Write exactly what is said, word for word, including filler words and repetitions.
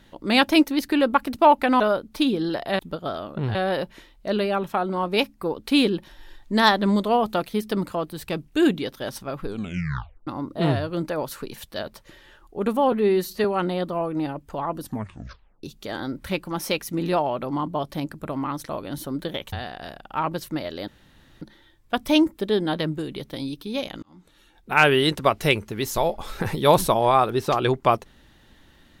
Men jag tänkte vi skulle backa tillbaka några till ett berör, mm. eller i alla fall några veckor till när den moderata och kristdemokratiska budgetreservationen om, mm. eh, runt årsskiftet. Och då var det ju stora neddragningar på arbetsmarknaden. tre komma sex miljarder om man bara tänker på de anslagen som direkt eh, Arbetsförmedlingen. Vad tänkte du när den budgeten gick igenom? Nej, vi inte bara tänkte, vi sa. Jag sa, vi sa allihopa att